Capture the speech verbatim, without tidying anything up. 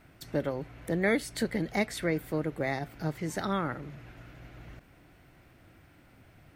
hospital, the nurse took an X-ray photograph of his arm.